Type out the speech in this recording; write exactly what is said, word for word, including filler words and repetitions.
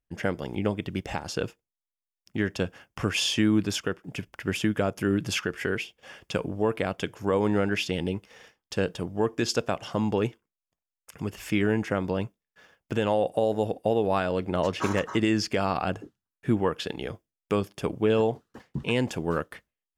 and trembling. You don't get to be passive. You're to pursue the script, to, to pursue God through the scriptures, to work out, to grow in your understanding, to to work this stuff out humbly, with fear and trembling, but then all all the all the while acknowledging that it is God who works in you, both to will and to work